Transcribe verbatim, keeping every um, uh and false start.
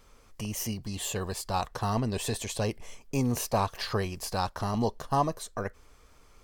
D C B service dot com and their sister site in stock trades dot com. Look, comics are